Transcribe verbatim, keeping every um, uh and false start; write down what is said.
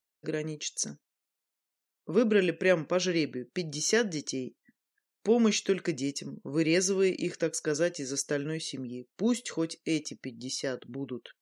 ограничиться. Выбрали прямо по жребию пятьдесят детей. Помощь только детям, вырезывая их, так сказать, из остальной семьи. Пусть хоть эти пятьдесят будут